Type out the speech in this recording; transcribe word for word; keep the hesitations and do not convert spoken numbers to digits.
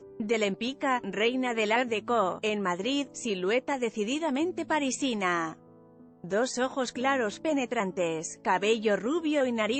de Lempicka, reina del Art Deco, en Madrid, silueta decididamente parisina. Dos ojos claros penetrantes, cabello rubio y nariz